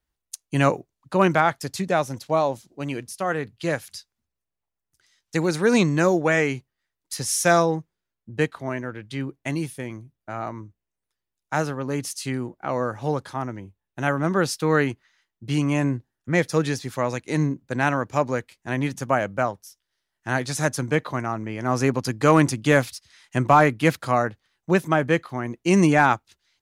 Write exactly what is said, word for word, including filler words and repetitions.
you know, going back to two thousand twelve, when you had started Gyft, there was really no way to sell Bitcoin or to do anything um, as it relates to our whole economy. And I remember a story being in, I may have told you this before, I was like in Banana Republic and I needed to buy a belt. And I just had some Bitcoin on me and I was able to go into Gyft and buy a gift card with my Bitcoin in the app